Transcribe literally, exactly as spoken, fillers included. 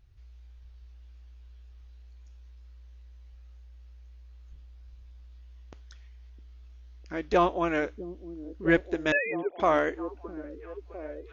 I don't want to rip the menu apart.